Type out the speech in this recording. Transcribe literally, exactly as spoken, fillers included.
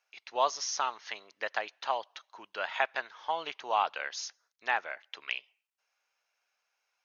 It was something that I thought could happen only to others, never to me.